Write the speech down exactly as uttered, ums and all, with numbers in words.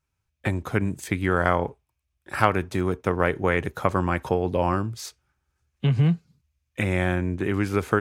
and couldn't figure out how to do it the right way to cover my cold arms. Mm-hmm. And it was the first